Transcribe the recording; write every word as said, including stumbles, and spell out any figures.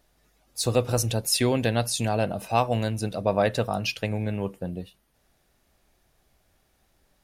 Zur Repräsentation der nationalen Erfahrungen sind aber weitere Anstrengungen notwendig.